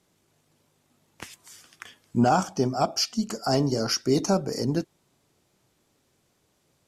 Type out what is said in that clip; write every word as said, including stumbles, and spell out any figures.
Nach dem Abstieg ein Jahr später beendete